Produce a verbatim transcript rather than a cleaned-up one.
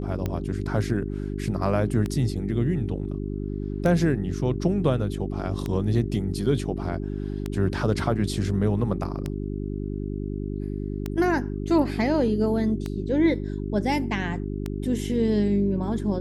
拍的话，就是它是是拿来就是进行这个运动的。但是你说中端的球拍和那些顶级的球拍，就是它的差距其实没有那么大的。那就还有一个问题，就是我在打就是羽毛球